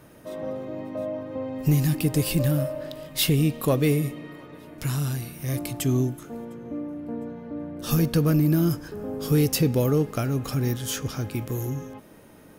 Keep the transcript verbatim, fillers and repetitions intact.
নীনাকে দেখি না সেই কবে, প্রায় এক যুগ। হয়তোবা নীনা হয়েছে বড় কারো ঘরের সোহাগী বউ।